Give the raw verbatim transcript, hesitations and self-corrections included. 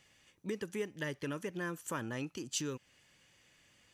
Biên tập viên Đài Tiếng nói Việt Nam phản ánh thị trường.